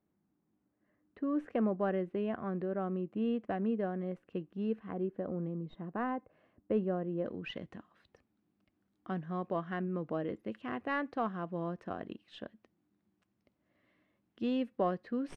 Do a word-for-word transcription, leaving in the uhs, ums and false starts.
توس که مبارزه آن دو را می دید و می دانست که گیو حریف او نمی شود، به یاری او شتافت. آنها با هم مبارزه کردند تا هوا تاریک شد. گیو با توس